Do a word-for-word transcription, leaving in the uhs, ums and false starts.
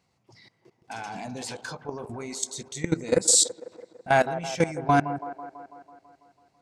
Uh, and there's a couple of ways to do this. Uh, let me show you one.